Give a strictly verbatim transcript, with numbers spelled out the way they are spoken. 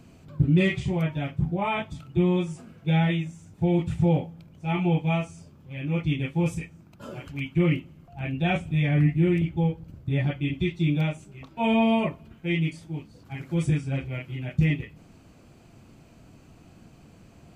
to make sure that what those guys fought for, some of us were not in the forces, but we joined. And that's the rhetorical they have been teaching us in all training schools and courses that we have been attended.